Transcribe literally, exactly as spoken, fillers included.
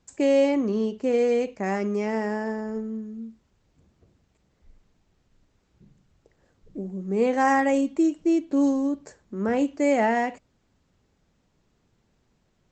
genikeekana. Ume garaitik ditut maiteak